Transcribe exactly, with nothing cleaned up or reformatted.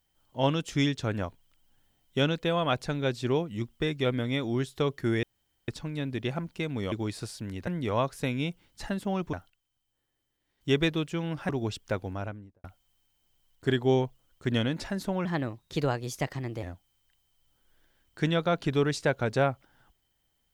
어느 주일 저녁, 여느 때와 마찬가지로 육백여 명의 울스터 교회 청년들이 함께 모이고 있었습니다. 한 여학생이 찬송을 부르다 예배 도중 부르고 싶다고 말합니다. 그리고 그녀는 찬송을 한 후 기도하기 시작하는데요. 그녀가 기도를 시작하자